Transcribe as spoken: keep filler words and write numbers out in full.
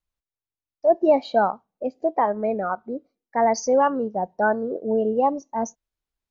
Tot i això, és totalment obvi que la seva amiga Toni Williams ha estat